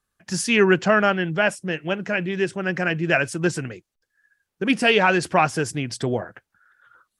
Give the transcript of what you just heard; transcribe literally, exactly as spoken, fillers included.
to see a return on investment. When can I do this? When can I do that? I said, listen to me. Let me tell you how this process needs to work.